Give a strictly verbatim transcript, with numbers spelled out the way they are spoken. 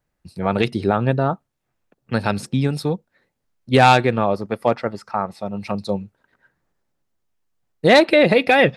Wir waren richtig lange da. Und dann kam Ski und so. Ja, genau, also bevor Travis kam. Es war dann schon so 'n ja, okay, hey, geil.